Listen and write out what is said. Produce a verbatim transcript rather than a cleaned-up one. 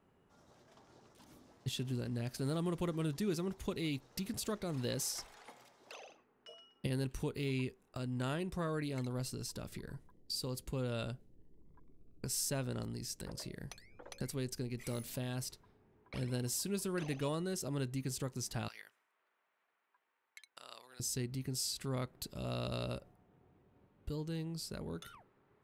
I should do that next. And then I'm gonna put, what I'm gonna do is I'm gonna put a deconstruct on this, and then put a, a nine priority on the rest of this stuff here. So let's put a, a seven on these things here. That's why it's gonna get done fast. And then as soon as they're ready to go on this, I'm gonna deconstruct this tile here. Uh, we're gonna say deconstruct uh, buildings. That work?